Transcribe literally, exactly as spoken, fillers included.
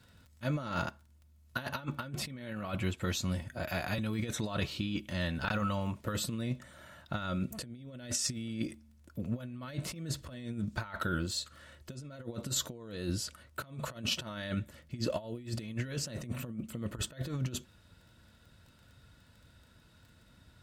I'm uh, I, I'm I'm Team Aaron Rodgers personally. I, I know he gets a lot of heat, and I don't know him personally. Um, to me, when I see when my team is playing the Packers, doesn't matter what the score is. Come crunch time, he's always dangerous. I think from from a perspective of just